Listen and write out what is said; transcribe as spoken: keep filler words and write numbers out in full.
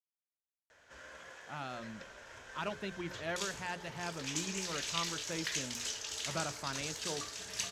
Um, I don't think we've ever had to have a meeting or a conversation about a financial